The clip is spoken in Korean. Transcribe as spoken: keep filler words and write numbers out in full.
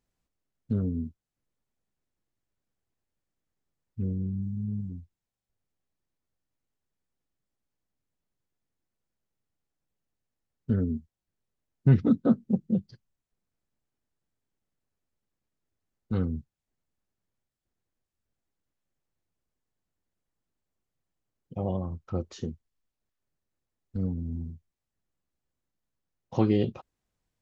음, 음, 음. 음, 아, 그렇지. 음, 거기